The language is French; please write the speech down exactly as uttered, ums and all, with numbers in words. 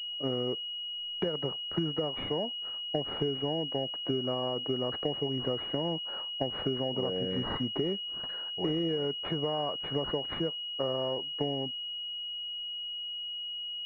euh, perdre plus d'argent en faisant donc de la de la sponsorisation, en faisant de ouais. la publicité, ouais. et euh, tu vas tu vas sortir euh, dans